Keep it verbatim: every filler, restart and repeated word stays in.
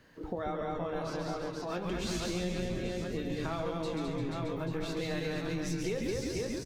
pour out upon us understanding and how to understand these gifts